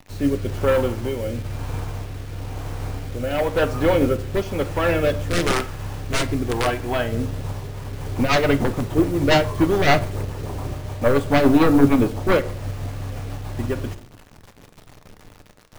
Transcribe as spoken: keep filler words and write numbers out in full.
see what the trail is doing. So now what that's doing is it's pushing the front end of that trailer back into the right lane. Now I'm going to go completely back to the left. Notice my rear movement is quick to get the